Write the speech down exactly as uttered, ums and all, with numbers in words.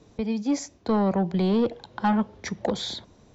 Переведи сто рублей Арчукос.